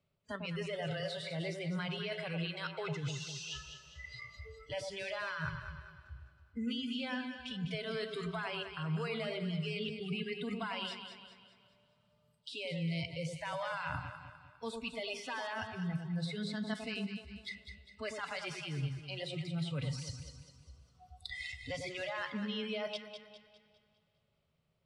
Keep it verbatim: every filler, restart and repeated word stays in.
También desde las redes sociales de María Carolina Hoyos. La señora Nidia Quintero de Turbay, abuela de Miguel Uribe Turbay, quien estaba hospitalizada en la Fundación Santa Fe, pues ha fallecido en las últimas horas. La señora Nidia